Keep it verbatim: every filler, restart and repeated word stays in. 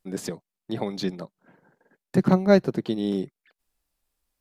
んですよ、日本人の。って考えた時に、